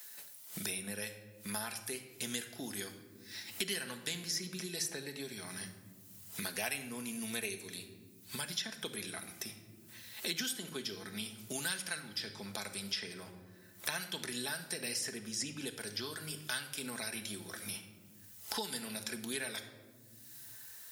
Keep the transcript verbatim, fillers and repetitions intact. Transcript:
Venere, Marte e Mercurio, ed erano ben visibili le stelle di Orione, magari non innumerevoli, ma di certo brillanti. E giusto in quei giorni un'altra luce comparve in cielo, tanto brillante da essere visibile per giorni anche in orari diurni. Come non attribuire alla